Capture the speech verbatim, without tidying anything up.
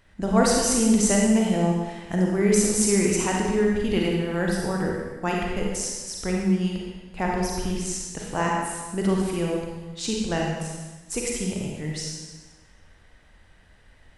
The horse was seen descending the hill, and the wearisome series had to be repeated in reverse order: White Pits, Springmead, Capel's Peace, The Flats, Middlefield, Sheeplands, sixteen acres.